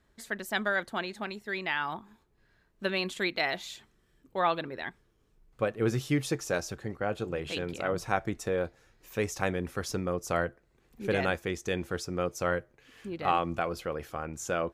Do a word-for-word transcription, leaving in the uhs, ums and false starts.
for December of twenty twenty-three now, the Main Street Dish. We're all going to be there. But it was a huge success, so congratulations. I was happy to FaceTime in for some Mozart. Finn and I faced in for some Mozart. You did. Um, that was really fun. So